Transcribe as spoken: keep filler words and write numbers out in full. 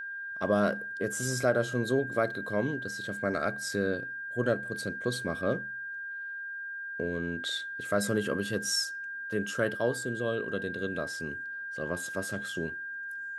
Aber jetzt ist es leider schon so weit gekommen, dass ich auf meine Aktie hundert Prozent plus mache. Und ich weiß noch nicht, ob ich jetzt den Trade rausnehmen soll oder den drin lassen. So, was, was sagst du?